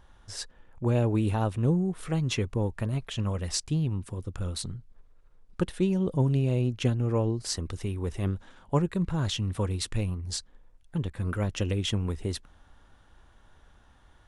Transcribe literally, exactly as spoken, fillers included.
where we have no friendship or connection or esteem for the person, but feel only a general sympathy with him or a compassion for his pains, and a congratulation with his